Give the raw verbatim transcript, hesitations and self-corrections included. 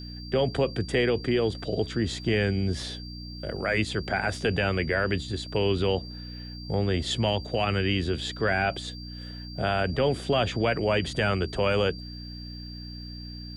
Don't put potato peels, poultry skins, uh, rice or pasta down the garbage disposal. Only small quantities of scraps. Uh, don't flush wet wipes down the toilet.